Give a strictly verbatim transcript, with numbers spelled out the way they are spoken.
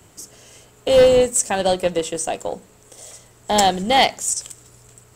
It's kind of like a vicious cycle. Um, next,